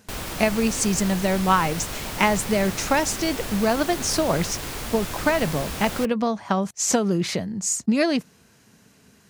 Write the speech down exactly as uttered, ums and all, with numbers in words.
every season of their lives as their trusted, relevant source for credible, equitable health solutions. Nearly